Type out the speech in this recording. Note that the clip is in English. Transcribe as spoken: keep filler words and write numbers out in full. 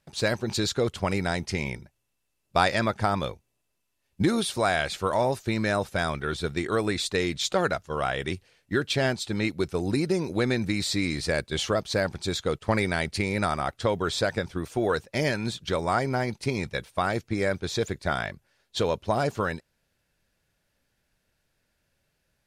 San Francisco twenty nineteen. By Emma Camus. Newsflash for all female founders of the early-stage startup variety. Your chance to meet with the leading women V Cs at Disrupt San Francisco twenty nineteen on October second through fourth ends July nineteenth at five p.m. Pacific Time. So apply for an